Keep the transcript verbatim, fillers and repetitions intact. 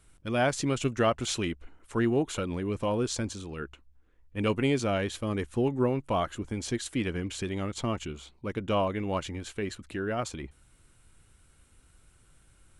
At last he must have dropped asleep, for he woke suddenly with all his senses alert, and opening his eyes found a full-grown fox within six feet of him sitting on its haunches, like a dog and watching his face with curiosity.